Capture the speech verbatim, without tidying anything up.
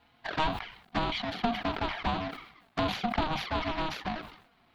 Trace des chansons francophones ainsi que des soirées ensemble.